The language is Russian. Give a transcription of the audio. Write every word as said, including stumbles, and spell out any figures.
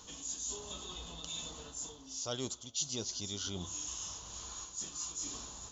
салют включи детский режим